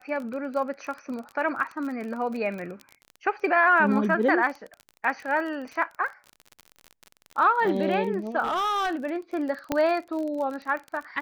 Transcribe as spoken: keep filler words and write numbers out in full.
فيها بدور ضابط شخص محترم احسن من اللي هو بيعمله. شفتي بقى ما هو مسلسل البرنس. أش... اشغال شقة؟ اه آه، اللي البرنس هو اه البرنس اللي اخواته ومش عارفه